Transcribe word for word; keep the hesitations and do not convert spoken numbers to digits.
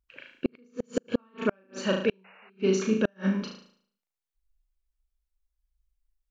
because the supplied ropes had been previously burned.